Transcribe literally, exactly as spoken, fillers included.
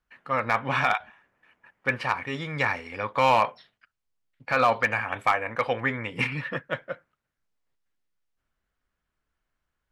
ก็นับว่าเป็นฉากที่ยิ่งใหญ่แล้วก็ถ้าเราเป็นทหารฝ่ายนั้นก็คงวิ่งหนี